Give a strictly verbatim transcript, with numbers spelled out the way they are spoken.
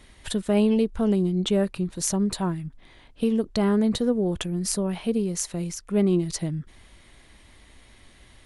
After vainly pulling and jerking for some time, he looked down into the water and saw a hideous face grinning at him.